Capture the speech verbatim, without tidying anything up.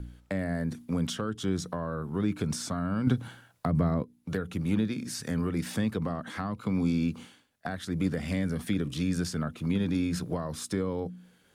And when churches are really concerned about their communities and really think about how can we actually be the hands and feet of Jesus in our communities while still